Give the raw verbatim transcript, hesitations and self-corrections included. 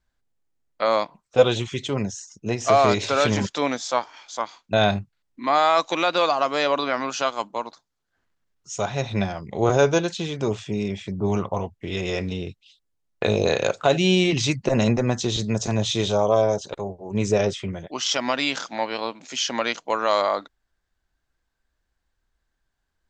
اه. ترجي في تونس ليس اه، في في التراجي في مصر. تونس، صح صح. آه. ما كلها دول عربية برضو بيعملوا شغب برضو. صحيح، نعم، وهذا لا تجده في في الدول الأوروبية يعني. آه، قليل جدا عندما تجد مثلا شجارات أو نزاعات في الملعب. والشماريخ ما بيغ- مفيش شماريخ بره.